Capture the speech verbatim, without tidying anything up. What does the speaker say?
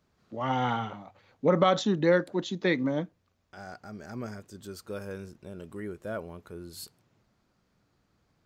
Wow. What about you, Derek? What you think, man? I, I'm, I'm gonna have to just go ahead and, and agree with that one because